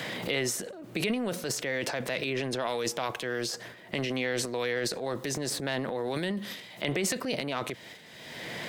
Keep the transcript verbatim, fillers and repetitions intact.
is beginning with the stereotype that Asians are always doctors, engineers, lawyers, or businessmen or women, and basically any occupation.